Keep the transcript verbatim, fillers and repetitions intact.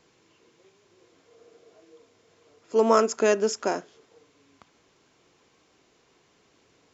фломанская доска